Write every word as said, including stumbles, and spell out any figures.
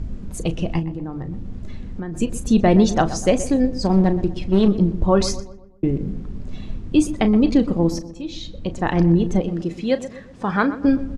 Ecke eingenommen. Man sitzt hierbei nicht auf Sesseln, sondern bequem in Polsterstühlen. Ist ein mittelgroßer Tisch, etwa ein Meter im Geviert, vorhanden,